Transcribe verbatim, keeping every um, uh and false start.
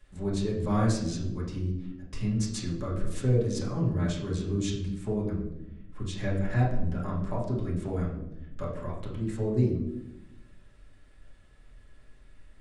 Avoids advices what he attends to, but preferred his own rash resolution before them, which have happened unprofitably for him, but profitably for thee.